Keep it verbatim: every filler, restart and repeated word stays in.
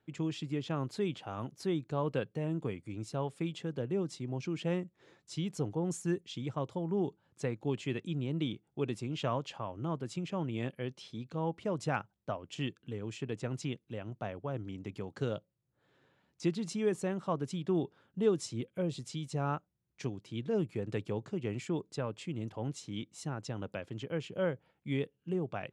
推出世界上最长最高的单轨云霄飞车的六旗魔术山，其总公司十一号透露，在过去的一年里，为了减少吵闹的青少年而提高票价，导致流失了将近两百万名的游客。截至七月三号的季度，六旗二十七家主题乐园的游客人数较去年同期下降了 百分之二十二， 约六百